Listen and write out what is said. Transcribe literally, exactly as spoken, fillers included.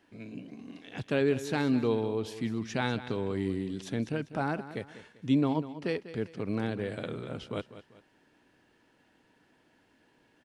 attraversando sfiduciato il Central Park di notte per tornare alla sua